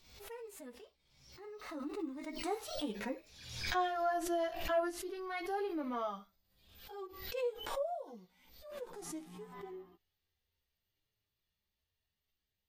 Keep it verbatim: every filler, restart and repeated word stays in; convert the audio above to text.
Friend Sophie, I'm cold with a dirty apron. I was, uh, I was feeding my dolly, Mama. Oh, dear Paul, you look as if you've been...